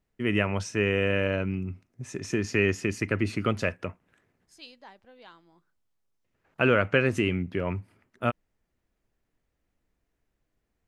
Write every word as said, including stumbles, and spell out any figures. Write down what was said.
Vediamo se, se, se- se- se- se capisci il concetto. Sì, dai, proviamo. Allora, per esempio,